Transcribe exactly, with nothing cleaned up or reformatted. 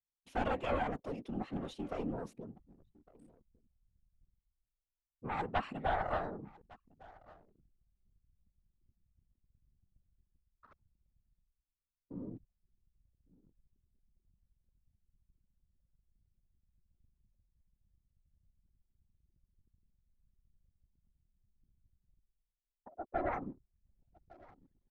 اتفرج قوي على الطريق طول ما احنا ماشيين في اي مواصلة مع البحر بقى. اه طبعا